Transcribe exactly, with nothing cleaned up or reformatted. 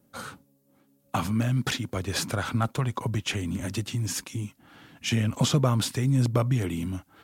A v mém případě strach natolik obyčejný a dětinský, že jen osobám stejně zbabělým